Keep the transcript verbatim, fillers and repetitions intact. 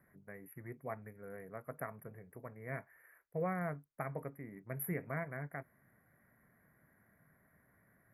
ในชีวิตวันหนึ่งเลย แล้วก็จำจนถึงทุกวันเนี้ย เพราะว่าตามปกติมันเสี่ยงมากนะ การ